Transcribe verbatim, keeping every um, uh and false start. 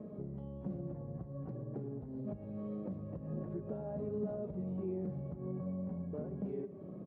Everybody loved it here, but you.